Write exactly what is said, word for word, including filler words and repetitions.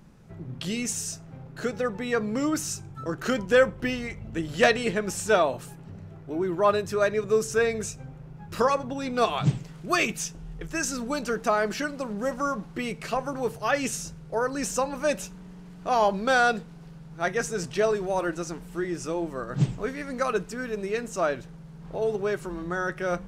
Geese? Could there be a moose? Or could there be the Yeti himself? Will we run into any of those things? Probably not. Wait! If this is winter time, shouldn't the river be covered with ice? Or at least some of it? Oh man. I guess this jelly water doesn't freeze over. We've even got a dude in the inside. All the way from America.